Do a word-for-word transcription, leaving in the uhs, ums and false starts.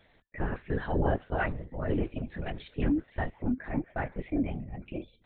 Kassel-Hauers war eine Säule, die zur Entstehungszeitpunkt kein zweites in England glich.